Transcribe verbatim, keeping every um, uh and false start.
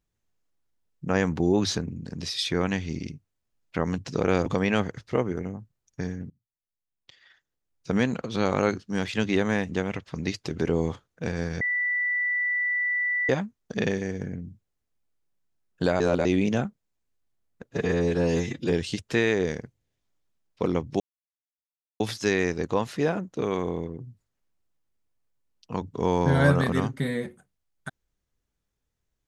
no hayan bugs en, en decisiones y realmente todo el camino es propio, ¿no? Eh, también, o sea, ahora me imagino que ya me, ya me respondiste, pero eh, ya, eh, la, la divina, eh, la, la elegiste por los bu- buffs de, de Confidant o, o, Tengo que o no, o admitir no? que